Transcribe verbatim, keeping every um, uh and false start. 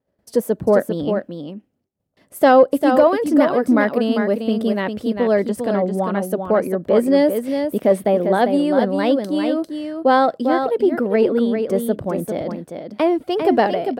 to support, to support me. me. So if so you go into you network, go into marketing network marketing with thinking with that thinking people that are just going to want to support your business, your business because they because love they you love and like you, and like you, well, you're well, going to be greatly, greatly disappointed. disappointed. And think and about think it. About